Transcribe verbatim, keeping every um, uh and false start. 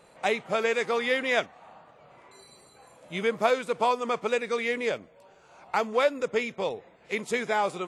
a political union. You've imposed upon them a political union. And when the people in two thousand